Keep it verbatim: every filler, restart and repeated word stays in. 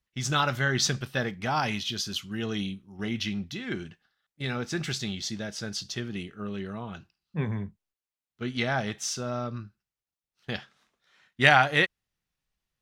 he's not a very sympathetic guy. He's just this really raging dude. You know, it's interesting. You see that sensitivity earlier on. Mm-hmm. But yeah, it's, um, yeah, yeah. It,